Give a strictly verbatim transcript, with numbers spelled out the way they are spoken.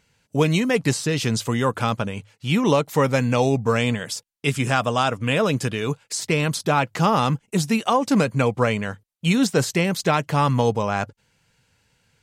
When you make decisions for your company, you look for the no-brainers. If you have a lot of mailing to do, Stamps dot com is the ultimate no-brainer. Use the Stamps dot com mobile app.